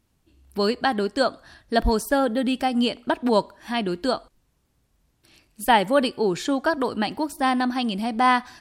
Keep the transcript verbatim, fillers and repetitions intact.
Với ba đối tượng, lập hồ sơ đưa đi cai nghiện bắt buộc hai đối tượng. Giải vô địch ủ su các đội mạnh quốc gia năm hai không hai ba